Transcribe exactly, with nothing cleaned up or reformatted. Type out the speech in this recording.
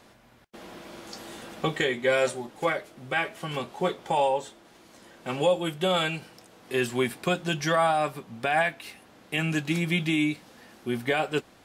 Okay guys, we're quack back from a quick pause, and what we've done is we've put the drive back in the D V D. We've got the